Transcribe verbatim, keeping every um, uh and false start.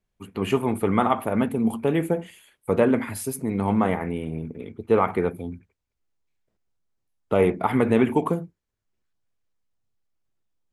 كنت بشوفهم في الملعب في اماكن مختلفه، فده اللي محسسني ان هم يعني بتلعب كده، فاهم. طيب احمد نبيل كوكا.